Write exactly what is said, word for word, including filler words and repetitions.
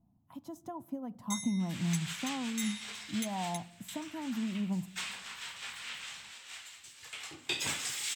I just don't feel like talking right now. Sorry. Yeah, sometimes we even...